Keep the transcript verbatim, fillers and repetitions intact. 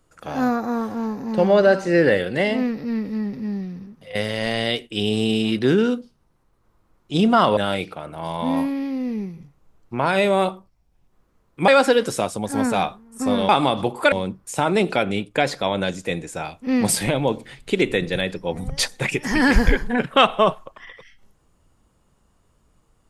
か。友達でだよね。えー、いる今はないかな。前は、前はそれとさ、そもそもさ、その、まあまあ僕からもさんねんかんにいっかいしか会わない時点でさ、もうそれはもう切れてんじゃないとか思っちゃったけどね。